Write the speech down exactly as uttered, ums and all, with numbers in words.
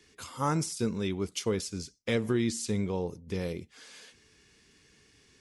constantly with choices every single day.